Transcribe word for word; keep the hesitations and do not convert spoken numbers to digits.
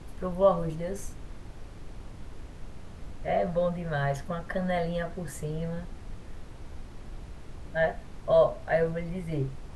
Provou arroz doce? É bom demais, com a canelinha por cima, né? Ó, aí eu vou lhe dizer.